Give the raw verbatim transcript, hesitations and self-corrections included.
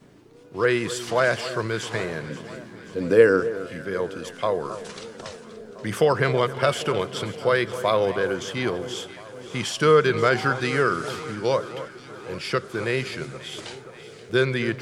Rays flashed from his hand, and there he veiled his power. Before him went pestilence, and plague followed at his heels. He stood and measured the earth. He looked and shook the nations. Then the